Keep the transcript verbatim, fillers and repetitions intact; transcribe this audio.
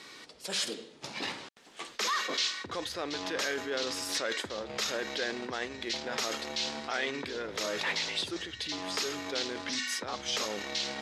Verschwinden. Kommst da mit der Elvia, das ist Zeitvertreib, denn mein Gegner hat eingereicht. So kreativ sind deine Beats Abschaum.